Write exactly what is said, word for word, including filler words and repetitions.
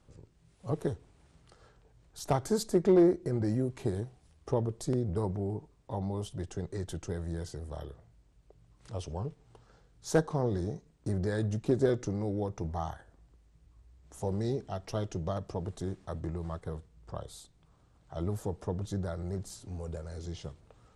Okay. Statistically, in the U K, property double almost between eight to twelve years in value. That's one. Secondly, if they're educated to know what to buy. For me, I try to buy property at below market price. I look for property that needs modernization.